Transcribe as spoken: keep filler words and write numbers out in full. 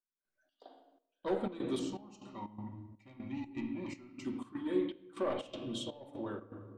Opening the source code can be a measure to create trust in software.